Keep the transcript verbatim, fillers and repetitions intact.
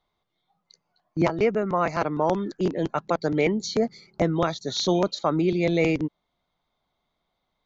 Hja libbe mei har man yn in appartemintsje en moaste soad famyljeleden.